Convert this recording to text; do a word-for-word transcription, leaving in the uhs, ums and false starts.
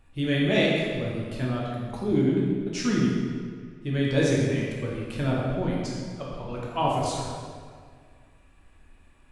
He may make, but he cannot conclude, a treaty. He may designate, but he cannot appoint, a public officer.